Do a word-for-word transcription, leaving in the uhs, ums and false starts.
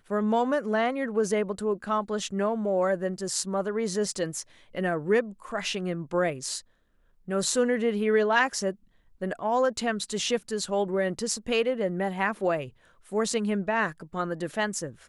For a moment, Lanyard was able to accomplish no more than to smother resistance in a rib-crushing embrace. No sooner did he relax it than all attempts to shift his hold were anticipated and met halfway, forcing him back upon the defensive.